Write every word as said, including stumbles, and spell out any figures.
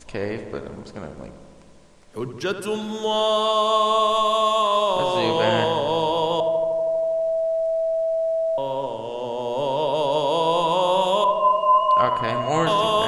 cave, but I'm just gonna like. Hujjatullah. Okay, more.